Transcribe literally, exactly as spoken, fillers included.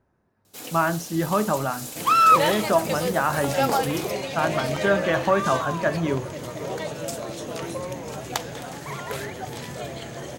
萬事開頭難，寫作文也係如此，但文章嘅開頭很緊要。